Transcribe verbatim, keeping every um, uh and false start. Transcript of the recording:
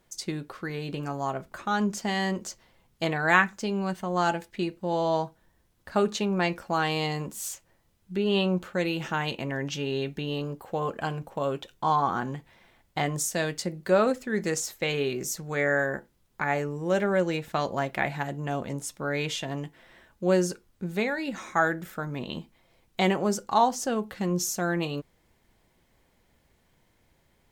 to creating a lot of content, interacting with a lot of people, coaching my clients, being pretty high energy, being quote unquote on. And so to go through this phase where I literally felt like I had no inspiration was very hard for me. And it was also concerning.